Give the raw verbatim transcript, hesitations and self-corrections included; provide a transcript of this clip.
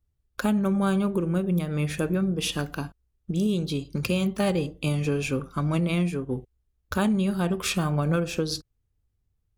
kandi n'omwanya ogurimu ebinyamaishwa by'omu bishaka bingi nk'entare, enjojo hamwe n'enjubu kandi niyo harikushangwa n'orushozi.